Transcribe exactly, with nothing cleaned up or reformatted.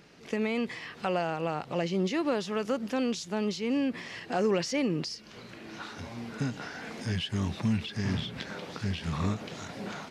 A la, a la, a la gent jove, sobretot doncs, doncs gent adolescents. Això consist, que això...